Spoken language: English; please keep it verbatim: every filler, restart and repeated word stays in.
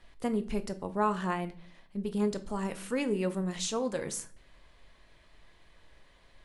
Then he picked up a rawhide and began to ply it freely over my shoulders.